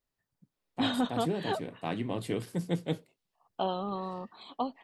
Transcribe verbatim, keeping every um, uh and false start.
打打球啊，打球啊，打羽毛球。呃，哦，